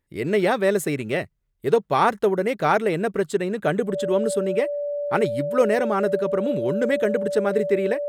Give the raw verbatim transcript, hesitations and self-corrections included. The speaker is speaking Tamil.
என்னய்யா வேலை செய்றீங்க? ஏதோ பார்த்த உடனே கார்ல என்ன பிரச்சனைனு கண்டுபிடிச்சிடுவோம்னு சொன்னீங்க, ஆனா இவ்ளோ நேரம் ஆனதுக்கு அப்புறமும் ஒண்ணுமே கண்டுபிடிச்ச மாதிரி தெரியல.